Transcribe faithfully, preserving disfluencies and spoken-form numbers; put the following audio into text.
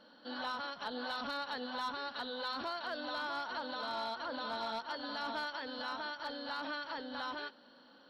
अल्लाह अल्लाह अल्लाह अल्लाह अल्लाह अल्लाह अल्लाह अल्लाह अल्लाह अल्लाह अल्लाह